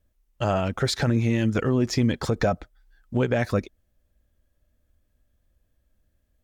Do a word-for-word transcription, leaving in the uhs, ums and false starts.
uh, Chris Cunningham, the early team at ClickUp, way back like